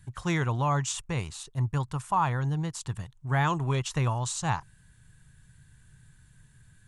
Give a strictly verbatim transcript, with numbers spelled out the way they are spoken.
cleared a large space and built a fire in the midst of it, round which they all sat.